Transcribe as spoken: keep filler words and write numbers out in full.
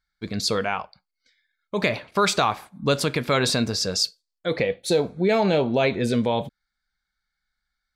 we can sort out. Okay, first off, let's look at photosynthesis. Okay, so we all know light is involved